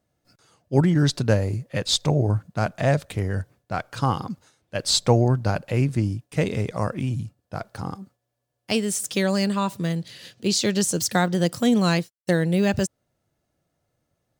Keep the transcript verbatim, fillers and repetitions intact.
Order yours today at store dot avcare dot com. That's store dot avcare dot com. Hey, this is Carol Ann Hoffman. Be sure to subscribe to The Clean Life. There are new episodes.